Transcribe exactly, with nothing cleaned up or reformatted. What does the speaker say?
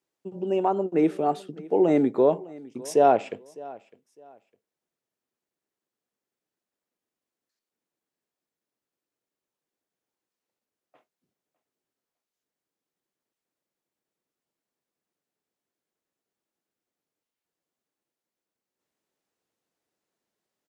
do Neymar no meio, foi um assunto polêmico, ó. O que você acha?